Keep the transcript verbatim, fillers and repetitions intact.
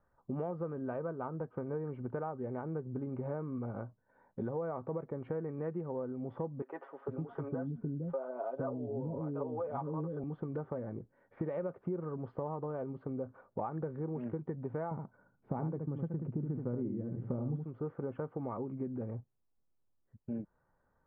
ومعظم اللعيبه اللي عندك في النادي مش بتلعب. يعني عندك بلينجهام آه، اللي هو يعتبر كان شايل النادي، هو المصاب بكتفه في الموسم في ده. الموسم ده فاداؤه اداؤه فأداؤه وقع خالص أداؤه الموسم ده. فيعني في لعيبه كتير مستواها ضايع الموسم ده. وعندك غير مم. مشكله الدفاع، فعندك مشاكل كتير في الفريق يعني. فموسم صفر شايفه معقول جدا يعني. مم.